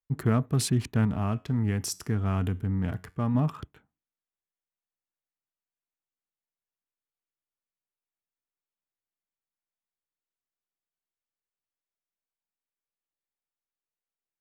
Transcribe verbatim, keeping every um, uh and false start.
Im Körper sich dein Atem jetzt gerade bemerkbar macht.